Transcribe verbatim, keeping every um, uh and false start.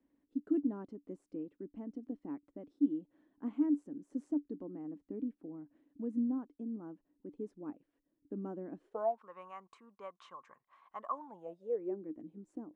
He could not at this date repent of the fact that he, a handsome, susceptible man of thirty-four, was not in love with his wife, the mother of five living and two dead children, and only a year younger than himself.